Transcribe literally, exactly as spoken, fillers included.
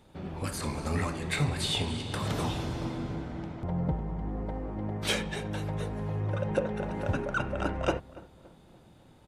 我怎么能让你这么轻易得到？